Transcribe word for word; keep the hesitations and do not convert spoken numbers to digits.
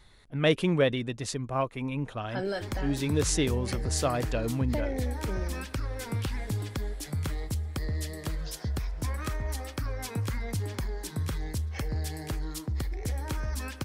and making ready the disembarking incline using the seals of the side dome windows.